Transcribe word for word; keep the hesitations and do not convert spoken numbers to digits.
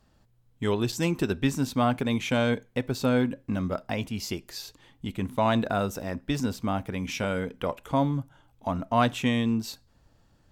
You're listening to the Business Marketing Show, episode number eighty-six. You can find us at business marketing show dot com, on iTunes,